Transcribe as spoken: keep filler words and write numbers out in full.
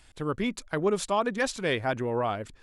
To repeat, I would have started yesterday had you arrived.